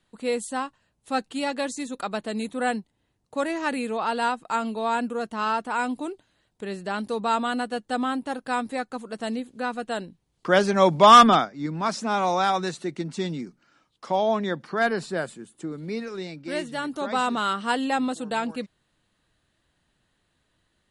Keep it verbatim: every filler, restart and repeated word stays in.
keessaa fakkii agarsiisu qabatanii turan. Koree hariiroo alaaf aangawaan dura taa'aa ta'an kun pireezidaant Obaamaan hatattamaan tarkaanfii akka fudhataniif gaafatan. President Obama, you must not allow this to continue. Call on your predecessors to immediately engage in the crisis. President Obama, haalli amma Sudaan